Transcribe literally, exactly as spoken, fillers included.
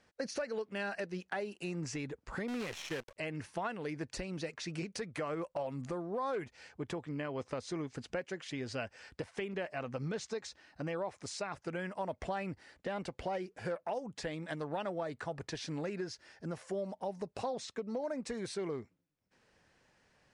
Let's take a look now at the A N Z Premiership, and finally the teams actually get to go on the road. We're talking now with uh, Sulu Fitzpatrick. She is a defender out of the Mystics, and they're off this afternoon on a plane down to play her old team and the runaway competition leaders in the form of the Pulse. Good morning to you, Sulu.